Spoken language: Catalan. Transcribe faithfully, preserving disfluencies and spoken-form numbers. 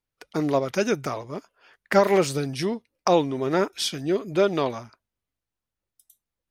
En la batalla d'Alba, Carles d'Anjou el nomenà senyor de Nola.